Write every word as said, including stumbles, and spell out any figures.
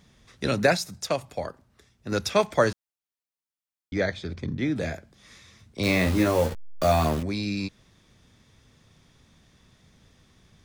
You know, that's the tough part. And the tough part is you actually can do that. And, you know, um, we